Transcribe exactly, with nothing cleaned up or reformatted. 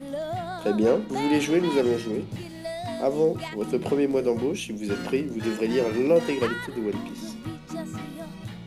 Très bien. Vous voulez jouer? Nous allons jouer. Avant votre premier mois d'embauche, si vous êtes pris, vous devrez lire l'intégralité de One Piece.